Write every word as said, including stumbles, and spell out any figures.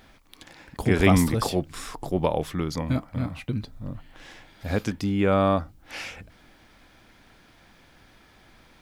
grob gering, grob, grobe Auflösung. Ja, ja, ja stimmt. Ja. Er hätte die ja...